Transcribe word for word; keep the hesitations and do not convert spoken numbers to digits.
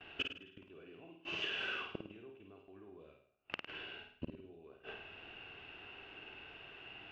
discuter عليهم ونديرو كيما نقولوا نديرو